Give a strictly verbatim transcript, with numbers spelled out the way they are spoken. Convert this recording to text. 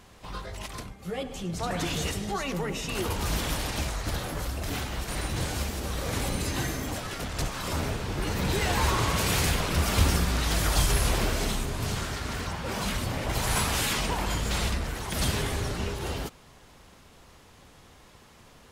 Red team's audacious bravery shield.